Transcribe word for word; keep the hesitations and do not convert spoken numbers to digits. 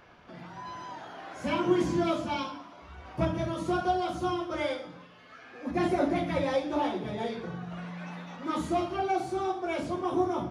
Sean juiciosas, porque nosotros los hombres, usted se usted calladito ahí, calladito. Nosotros los hombres somos unos